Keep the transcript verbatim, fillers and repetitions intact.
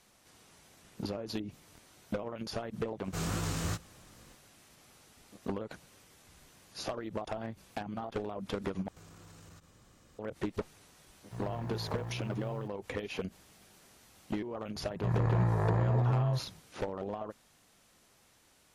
Zizi. Door inside building. Look. Sorry, but I am not allowed to give more. Repeat. Long description of your location. You are inside a building. Rail house for a lorry.